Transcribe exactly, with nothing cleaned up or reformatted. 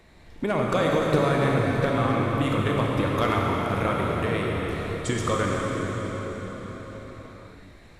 Minä olen Kai Kottelainen. Tämä on viikon debattia kanava Radio Day. Syyskauden